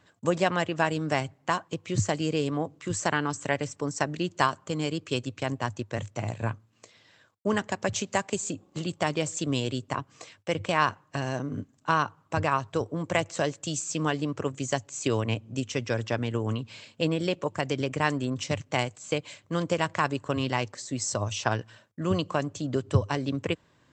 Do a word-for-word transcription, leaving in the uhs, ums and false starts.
Vogliamo arrivare in vetta e più saliremo, più sarà nostra responsabilità tenere i piedi piantati per terra. Una capacità che si, l'Italia si merita, perché ha, ehm, ha pagato un prezzo altissimo all'improvvisazione, dice Giorgia Meloni, e nell'epoca delle grandi incertezze non te la cavi con i like sui social. L'unico antidoto all'imprevisto